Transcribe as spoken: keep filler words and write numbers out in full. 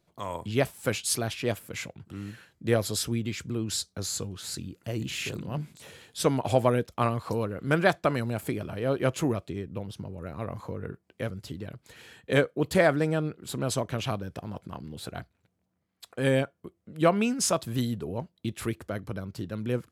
Ja. Jeffers slash Jefferson. Mm. Det är alltså Swedish Blues Association, va? Som har varit arrangörer. Men rätta mig om jag felar. Jag, jag tror att det är de som har varit arrangörer även tidigare. Eh, och tävlingen, som jag sa, kanske hade ett annat namn och sådär. Eh, jag minns att vi då i Trickbag på den tiden blev